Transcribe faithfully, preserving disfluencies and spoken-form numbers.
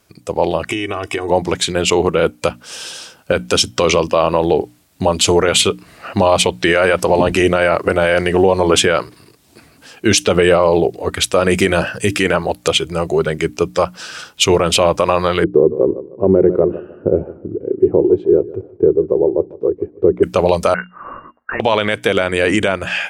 tavallaan Kiinaankin on kompleksinen suhde, että, että sitten toisaalta on ollut Mantsuriassa maasotia ja tavallaan Kiina ja Venäjän niin kuin luonnollisia ystäviä on ollut oikeastaan ikinä, ikinä mutta sitten ne on kuitenkin tota, suuren saatanan eli tuota, Amerikan eh, vihollisia että tietyllä tavalla, että toikin, toikin tavallaan tämä globaalin etelän ja idän